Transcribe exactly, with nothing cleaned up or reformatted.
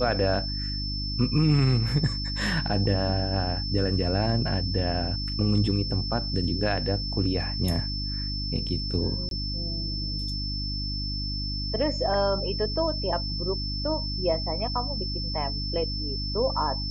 ada mm, ada jalan-jalan, ada mengunjungi tempat, dan juga ada kuliahnya kayak gitu. Hmm. Terus um, itu tuh tiap grup tuh biasanya kamu bikin template gitu atau